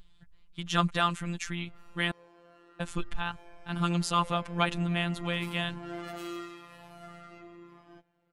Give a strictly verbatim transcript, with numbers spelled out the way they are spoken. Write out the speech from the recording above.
He jumped down from the tree, ran a footpath, and hung himself up right in the man's way again.